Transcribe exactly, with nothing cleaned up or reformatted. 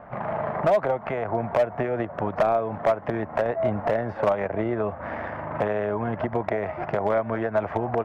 No, creo que fue un partido disputado, un partido intenso, aguerrido, eh, un equipo que, que juega muy bien al fútbol.